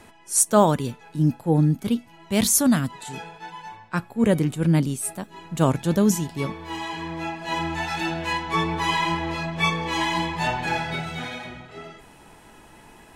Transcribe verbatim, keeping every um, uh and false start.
Storie, incontri, personaggi. A cura del giornalista Giorgio D'Ausilio.